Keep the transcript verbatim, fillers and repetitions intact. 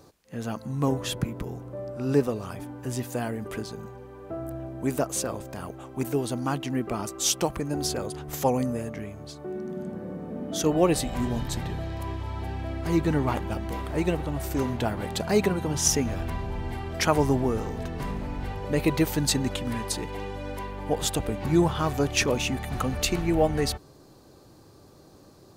is that most people live a life as if they're in prison, with that self-doubt, with those imaginary bars stopping themselves following their dreams. So what is it you want to do? Are you going to write that book? Are you going to become a film director? Are you going to become a singer? Travel the world? Make a difference in the community? What's stopping? You have a choice. You can continue on this